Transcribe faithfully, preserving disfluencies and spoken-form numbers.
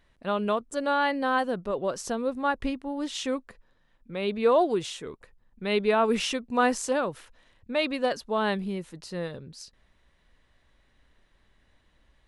And I'm not denying neither, but what some of my people was shook. Maybe all was shook. Maybe I was shook myself. Maybe that's why I'm here for terms.